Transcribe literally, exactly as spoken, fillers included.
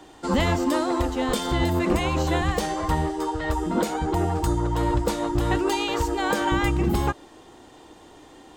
There's no justification, at least not I can find.